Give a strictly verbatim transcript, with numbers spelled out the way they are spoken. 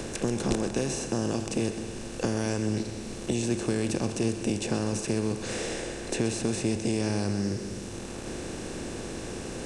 One column like this, and update, or um, use the query to update the channels table to associate the um,